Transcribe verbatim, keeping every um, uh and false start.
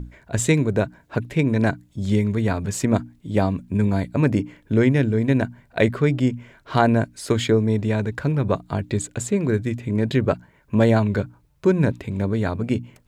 ꯑꯁꯦꯡꯕꯗ ꯍꯛꯊꯦꯡꯅꯅ ꯌꯦꯡꯕ ꯌꯥꯕꯁꯤꯃ ꯌꯥꯝ ꯅꯨꯡꯉꯥꯏ ꯑꯃꯗꯤ ꯂꯣꯏꯅ ꯂꯣꯏꯅꯅ ꯑꯩꯈꯣꯏꯒꯤ ꯍꯥꯟꯅ ꯁꯣꯁꯤꯌꯦꯜ ꯃꯦꯗꯤꯌꯥꯗ ꯈꯪꯅꯕ ꯑꯥꯔꯇꯤꯁꯠ ꯑꯁꯦꯡꯕꯗꯗꯤ ꯊꯦꯡꯅꯗ꯭ꯔꯤꯕ ꯃꯌꯥꯝꯒ ꯄꯨꯟꯅ ꯊꯦꯡꯅꯕ ꯌꯥꯕꯒꯤ